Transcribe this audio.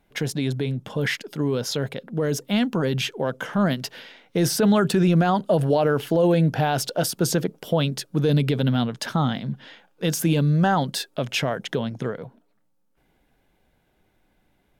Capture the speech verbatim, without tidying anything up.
Electricity is being pushed through a circuit, whereas amperage, or current, is similar to the amount of water flowing past a specific point within a given amount of time. It's the amount of charge going through.